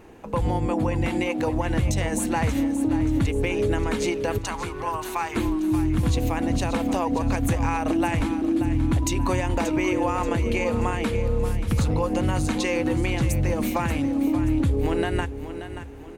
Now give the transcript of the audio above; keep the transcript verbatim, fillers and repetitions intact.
But moment when a nigga wanna test life. Debate na majit after we roll five. Chifane chara thogwa katse R-line. Atiko yanga bewa I'ma get mine. So go to Nasu J, me I'm still fine. Munana